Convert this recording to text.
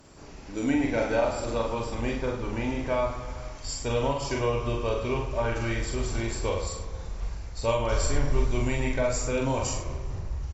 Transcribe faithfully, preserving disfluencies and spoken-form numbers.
Duminica de astăzi a fost numită Duminica strămoșilor după trup ai lui Iisus Hristos. Sau mai simplu, Duminica strămoșilor.